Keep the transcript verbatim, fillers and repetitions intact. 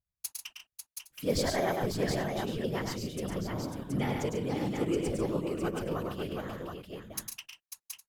Biashara ya biashara ya biashara na tele ya tele ya wakati wakati